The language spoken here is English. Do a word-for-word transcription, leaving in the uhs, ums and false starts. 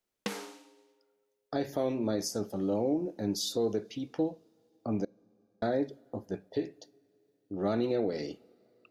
I found myself alone and saw the people on the side of the pit running away.